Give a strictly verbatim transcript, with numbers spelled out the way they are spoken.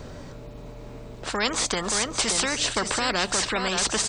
For instance, For instance to search for products from a specific